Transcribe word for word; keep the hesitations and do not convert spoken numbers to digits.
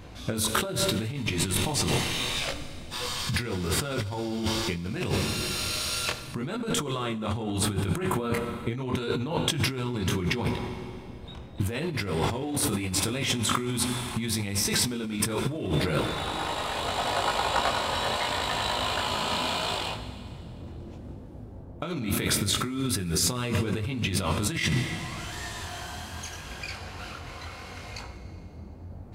as close to the hinges as possible. Drill the third hole in the middle. Remember to align the holes with the brickwork in order not to drill into a joint. Then drill holes for the installation screws using a six millimeter wall drill. Only fix the screws in the side where the hinges are positioned.